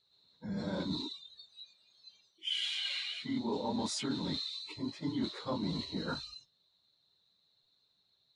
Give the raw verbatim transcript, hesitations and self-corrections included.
and she will almost certainly continue coming here.